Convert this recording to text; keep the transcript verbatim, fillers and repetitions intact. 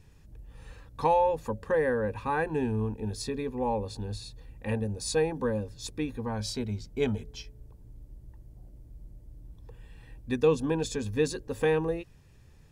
Call for prayer at high noon in a city of lawlessness, and in the same breath speak of our city's image. Did those ministers visit the family?